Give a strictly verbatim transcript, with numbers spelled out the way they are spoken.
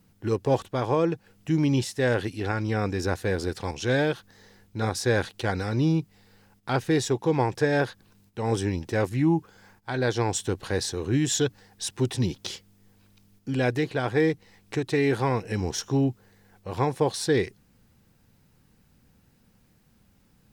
Le porte-parole du ministère iranien des Affaires étrangères, Nasser Kanani, a fait ce commentaire dans une interview à l'agence de presse russe Sputnik. Il a déclaré que Téhéran et Moscou renforçaient